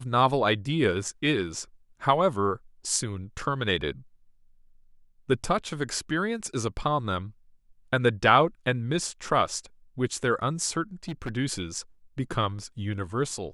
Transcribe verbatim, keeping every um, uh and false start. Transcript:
novel ideas is, however, soon terminated. The touch of experience is upon them, and the doubt and mistrust which their uncertainty produces becomes universal.